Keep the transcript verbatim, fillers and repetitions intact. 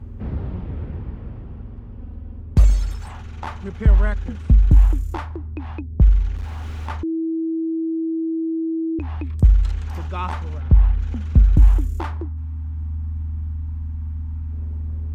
Repair records. The gospel rap.